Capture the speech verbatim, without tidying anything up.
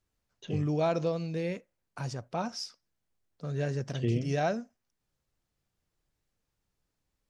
Sí, Un lugar donde haya paz, donde haya sí, tranquilidad